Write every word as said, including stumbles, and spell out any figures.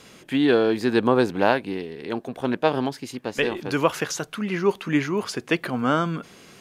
Puis euh, il faisait des mauvaises blagues et, et on comprenait pas vraiment ce qui s'y passait. Mais en fait. Devoir faire ça tous les jours, tous les jours, c'était quand même